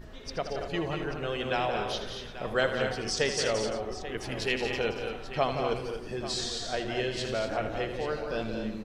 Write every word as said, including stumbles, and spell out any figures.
It's a couple of few hundred million dollars of revenue to the state, so if he's able to come with his ideas about how to pay for it, then